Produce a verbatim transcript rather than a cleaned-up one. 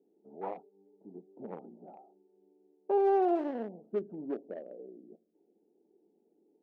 Moi, tu ne peux rien. Oh, c'est toujours pareil.